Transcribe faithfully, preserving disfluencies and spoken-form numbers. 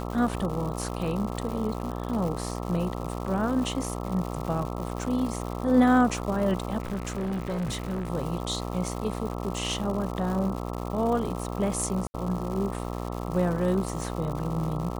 Afterwards came to a little house made of branches and the bark of trees. A large wild apple tree bent over it as if it would shower down all its blessings on the roof where roses were blooming.